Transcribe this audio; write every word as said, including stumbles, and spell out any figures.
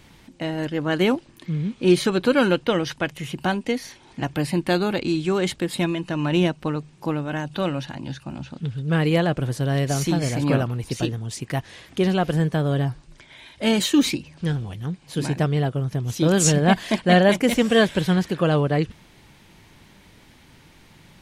eh, Ribadeo, uh-huh. y sobre todo a todos los participantes, la presentadora y yo especialmente a María por colaborar todos los años con nosotros. Uh-huh. María, la profesora de danza sí, de la señor. Escuela Municipal sí. de Música. ¿Quién es la presentadora? Eh, Susi. Ah, bueno, Susi vale. también la conocemos sí, todos, ¿verdad? Sí. La verdad es que siempre las personas que colaboráis